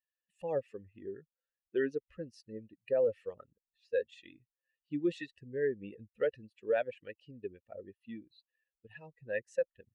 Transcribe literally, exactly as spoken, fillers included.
"Far from here there is a prince named Galifron," said she. "He wishes to marry me and threatens to ravish my kingdom if I refuse. But how can I accept him?